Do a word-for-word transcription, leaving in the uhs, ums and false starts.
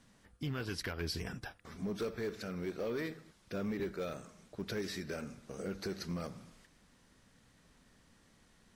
იმაზეც გაღიზიანდა. მოწაფეებთან ვიყავი, დამირეკა ქუთაისიდან ერთ-ერთმა